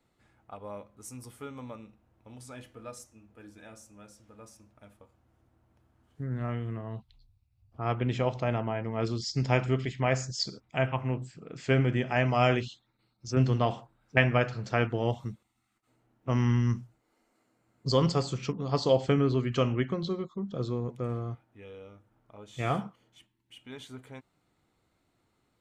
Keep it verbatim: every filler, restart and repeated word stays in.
Aber das sind so Filme, man, man muss es eigentlich belasten bei diesen ersten, weißt du, belassen einfach. Ja, genau. Da bin ich auch deiner Meinung. Also es sind halt wirklich meistens einfach nur F- Filme, die einmalig sind und auch keinen weiteren Teil brauchen. Ähm, sonst hast du schon, hast du auch Filme so wie John Wick und so geguckt? Also, äh, Ja, ja. Aber ich, ja? ich, ich bin ehrlich gesagt kein